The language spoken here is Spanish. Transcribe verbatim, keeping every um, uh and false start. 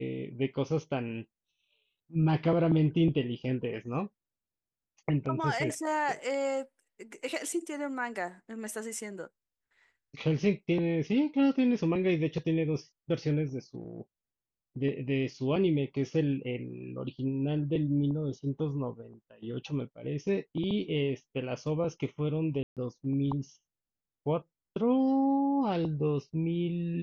de, de cosas tan macabramente inteligentes, ¿no? Como Entonces, esa, este, eh, Hellsing tiene un manga, me estás diciendo. Hellsing tiene, sí, claro, tiene su manga y de hecho tiene dos versiones de su, de, de su anime, que es el, el original del mil novecientos noventa y ocho, me parece, y este, las ovas que fueron del dos mil cuatro al dos mil